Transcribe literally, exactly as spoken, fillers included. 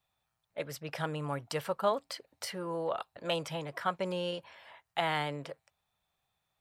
it was becoming more difficult to maintain a company, and